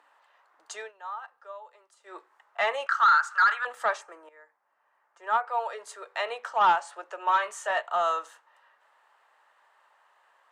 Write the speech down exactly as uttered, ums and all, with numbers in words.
Do not go into any class, not even freshman year, do not go into any class with the mindset of,